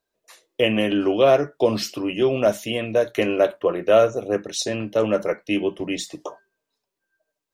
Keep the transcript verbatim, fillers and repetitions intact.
En el lugar construyó una hacienda que en la actualidad representa un atractivo turístico.